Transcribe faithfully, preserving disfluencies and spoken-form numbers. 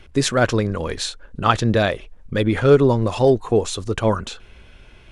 This rattling noise, night and day, may be heard along the whole course of the torrent.